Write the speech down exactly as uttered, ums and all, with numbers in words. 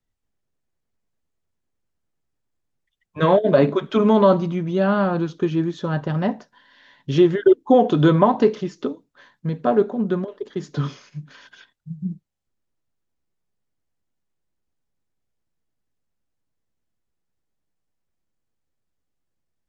Non, bah écoute, tout le monde en dit du bien euh, de ce que j'ai vu sur Internet. J'ai vu le conte de Monte Cristo, mais pas le conte de Monte Cristo.